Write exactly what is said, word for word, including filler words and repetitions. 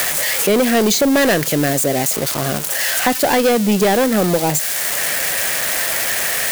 یعنی همیشه منم که معذرت میخواهم، حتی اگر دیگران هم مقصر